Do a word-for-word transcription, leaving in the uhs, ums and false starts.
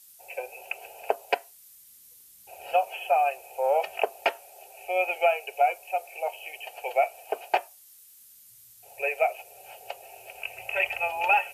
Not signed for. Further roundabout, temporary lost due to cover. I believe that's taken a left.